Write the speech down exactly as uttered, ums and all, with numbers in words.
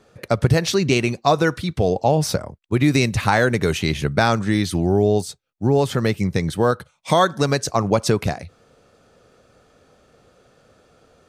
of potentially dating other people also. We do the entire negotiation of boundaries, rules, rules for making things work, hard limits on what's okay.